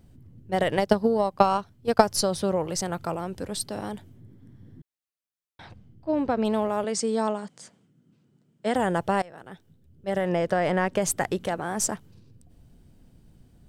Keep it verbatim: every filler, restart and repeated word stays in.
Merenneito huokaa ja katsoo surullisena kalanpyrystöään. Kumpa minulla olisi jalat? Eräänä päivänä Merenneito ei enää kestä ikäväänsä.